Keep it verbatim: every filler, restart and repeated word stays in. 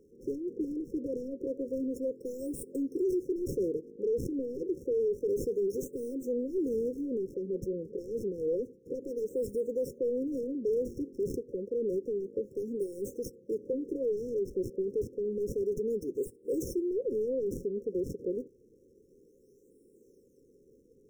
Plano considerar para governos locais em crise financeira. Para esse modo, foi oferecido aos estados um alívio na forma de um prazo maior para pagar suas dívidas com a União, desde que se comprometam a cortar gastos e controlar as suas contas com uma série de medidas. Esse não é o assunto desse político.